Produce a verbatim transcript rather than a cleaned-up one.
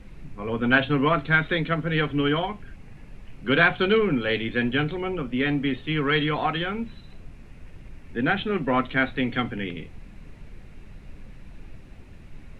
Hello, the National Broadcasting Company of New York. Good afternoon, ladies and gentlemen of the N B C radio audience. The National Broadcasting Company